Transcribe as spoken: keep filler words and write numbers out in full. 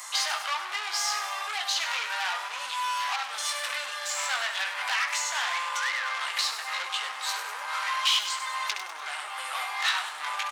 Sup, Bombies? Where'd she be without me? On the street, selling her backside. Like some pigeons, though. She's dull out the old pavement.